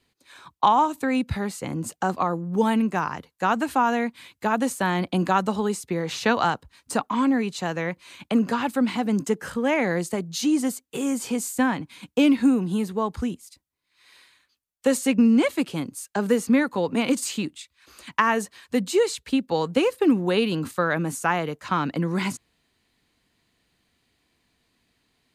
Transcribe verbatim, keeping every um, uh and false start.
All three persons of our one God, God the Father, God the Son, and God the Holy Spirit show up to honor each other, and God from heaven declares that Jesus is his Son, in whom he is well pleased. The significance of this miracle, man, it's huge. As the Jewish people, they've been waiting for a Messiah to come and rescue